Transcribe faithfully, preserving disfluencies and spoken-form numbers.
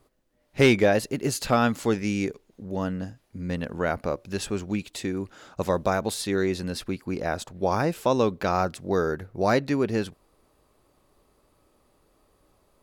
Hey guys, it is time for the one minute wrap up. This was week two of our Bible series, and this week we asked, why follow God's word? Why do what his